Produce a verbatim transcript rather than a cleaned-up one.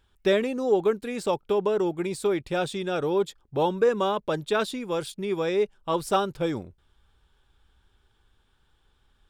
તેણીનું ઓગણત્રીસ ઓક્ટોબર ઓગણીસસો ઈઠ્યાશીના રોજ બોમ્બેમાં પંચ્યાશી વર્ષની વયે અવસાન થયું.